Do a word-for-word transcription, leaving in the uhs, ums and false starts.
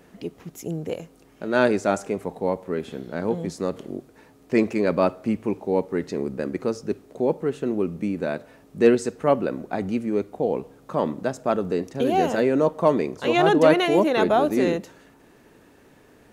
they put in there. And now he's asking for cooperation. I hope mm. he's not thinking about people cooperating with them, because the cooperation will be that there is a problem. I give you a call. Come. That's part of the intelligence. Yeah. And you're not coming. So and you're how not do doing I anything about it.